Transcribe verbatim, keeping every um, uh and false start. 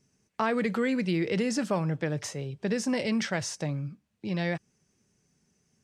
I would agree with you. It is a vulnerability, but isn't it interesting? You know,